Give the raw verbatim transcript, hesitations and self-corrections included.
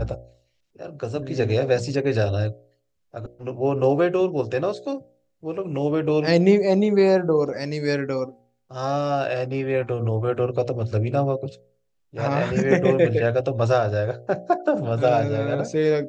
था। यार गजब की जगह है, हम्म। वैसी जगह जाना है। अगर वो नोवे डोर बोलते हैं ना उसको, वो लोग no way door. Any anywhere door, anywhere door. हाँ एनीवेयर डोर, नोवे डोर का तो मतलब ही ना हुआ कुछ। यार हाँ। एनीवेयर डोर मिल जाएगा तो मजा आ जाएगा। मजा आ जाएगा अ, ना। सही